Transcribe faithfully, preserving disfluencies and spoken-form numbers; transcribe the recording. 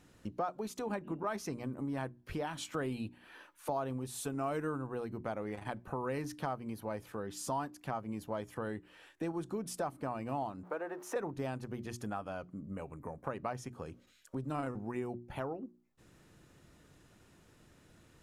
But we still had good racing, and we had Piastri fighting with Tsunoda in a really good battle. We had Perez carving his way through, Sainz carving his way through. There was good stuff going on, but it had settled down to be just another Melbourne Grand Prix, basically, with no real peril.